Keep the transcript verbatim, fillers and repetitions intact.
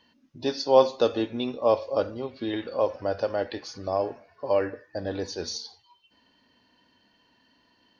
This was the beginning of a new field of mathematics now called analysis.